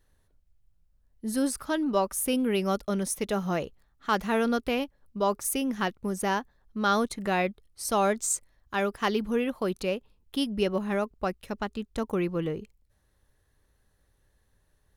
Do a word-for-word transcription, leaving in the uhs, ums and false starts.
যুঁজখন বক্সিং ৰিঙত অনুষ্ঠিত হয়, সাধাৰণতে বক্সিং হাতমোজা, মাউথ গাৰ্ড, শ্বৰ্টছ আৰু খালী ভৰিৰ সৈতে কিক ব্যৱহাৰক পক্ষপাতিত্ব কৰিবলৈ।